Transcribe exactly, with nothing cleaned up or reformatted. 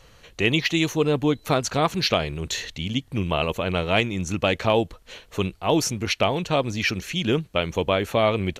Denn ich stehe vor der Burg Pfalzgrafenstein und die liegt nun mal auf einer Rheininsel bei Kaub. Von außen bestaunt haben sie schon viele beim Vorbeifahren mit